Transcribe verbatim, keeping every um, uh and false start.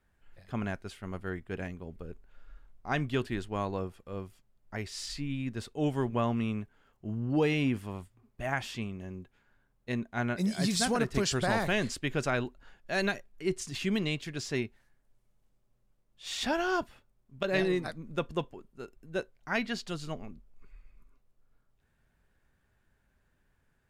yeah. coming at this from a very good angle, but I'm guilty as well of, of I see this overwhelming wave of bashing and and and, and you it's just not want to take personal back. offense because I and I, it's human nature to say, shut up. But yeah, I mean, I, the, the the the I just don't.